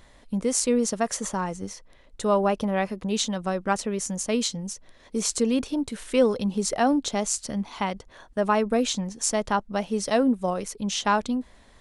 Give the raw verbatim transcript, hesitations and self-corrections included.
In this series of exercises, to awaken a recognition of vibratory sensations is to lead him to feel in his own chest and head the vibrations set up by his own voice in shouting